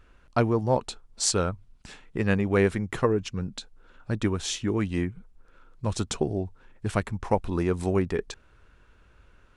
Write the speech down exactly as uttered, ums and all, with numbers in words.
I will not, sir, in any way of encouragement, I do assure you. Not at all, if I can properly avoid it.